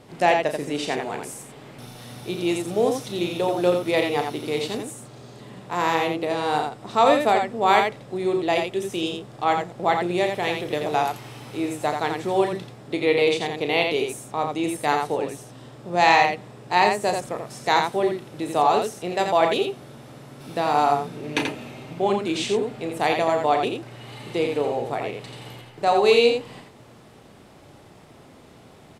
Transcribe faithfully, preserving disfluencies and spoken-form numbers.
that the physician wants. It is mostly low load bearing applications, and uh, however what we would like to see or what we are trying to develop is the controlled degradation kinetics of these scaffolds, where as the scaffold dissolves in the body, the um, bone tissue inside our body, they grow over it. The way